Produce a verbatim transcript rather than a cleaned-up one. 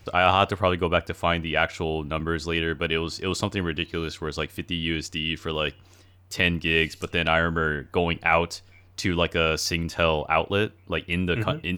I'll have to probably go back to find the actual numbers later, but it was it was something ridiculous where it's like fifty U S D for like ten gigs. But then I remember going out to like a Singtel outlet, like in the mm-hmm. in